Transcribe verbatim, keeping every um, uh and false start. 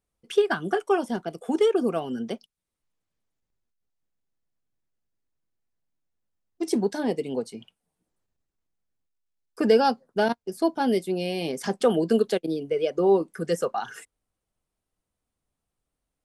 피해가 안 갈 거라고 생각하는데 고대로 돌아오는데? 그치 못하는 애들인 거지. 그 내가 나 수업하는 애 중에 사 점 오 등급짜리 있는데 야 너 교대 써봐.